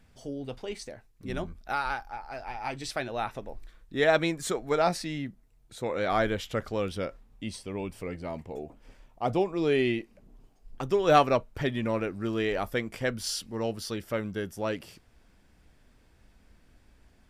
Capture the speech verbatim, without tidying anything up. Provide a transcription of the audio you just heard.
hold a place there. You know, mm. I, I I just find it laughable. Yeah, I mean, so when I see sort of Irish tricklers at Easter Road, for example, I don't really, I don't really have an opinion on it. Really, I think Hibs were obviously founded like